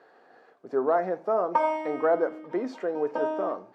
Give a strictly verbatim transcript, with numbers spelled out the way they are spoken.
with your right hand thumb and grab that B string with your thumb.